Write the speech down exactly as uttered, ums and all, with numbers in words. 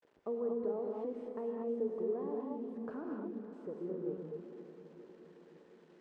"Oh, Adolphus, I am so glad he is come," said Lily.